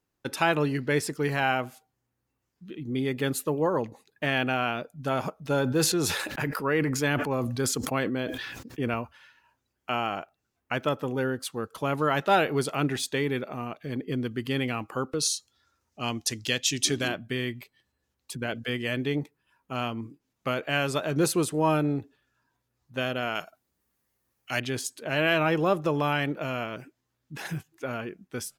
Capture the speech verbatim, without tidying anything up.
the title, you basically have me against the world. And uh, the the this is a great example of disappointment. You know, uh, I thought the lyrics were clever. I thought it was understated uh, in in the beginning on purpose um, to get you to that big to that big ending. Um, but as and this was one that uh, I just and I love the line. Uh, uh, this